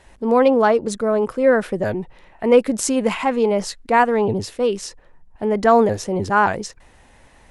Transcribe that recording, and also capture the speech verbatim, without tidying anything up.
The morning light was growing clearer for them, and they could see the heaviness gathering in his face and the dullness in his eyes.